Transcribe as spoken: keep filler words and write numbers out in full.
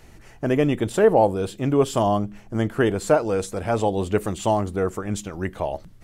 And again, you can save all this into a song and then create a set list that has all those different songs there for instant recall.